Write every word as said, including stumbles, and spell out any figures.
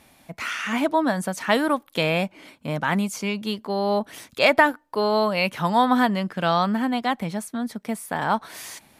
다 해보면서 자유롭게 예, 많이 즐기고 깨닫고 예, 경험하는 그런 한 해가 되셨으면 좋겠어요.